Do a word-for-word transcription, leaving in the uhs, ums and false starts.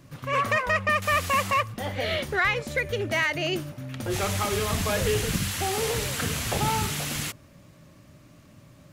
Ryan's tricking Daddy. Ang kakawin ang buddy.